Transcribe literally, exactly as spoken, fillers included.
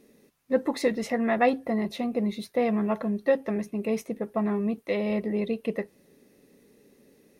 Lõpuks jõudis Helme väiteni, et Schengeni süsteem on lakanud töötamast ning Eesti peab panema mitte-E L-i riikide